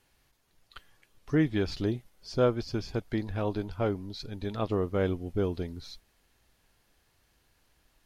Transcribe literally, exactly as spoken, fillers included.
Previously, services had been held in homes and in other available buildings.